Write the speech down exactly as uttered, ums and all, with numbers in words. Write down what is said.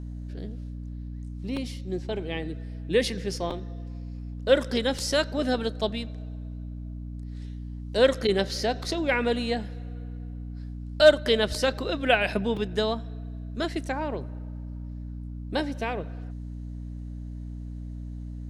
ليش نفرق يعني ليش الفصام؟ ارقي نفسك واذهب للطبيب، ارقي نفسك سوي عملية، ارقي نفسك وابلع حبوب الدواء، ما في تعارض، ما في تعارض.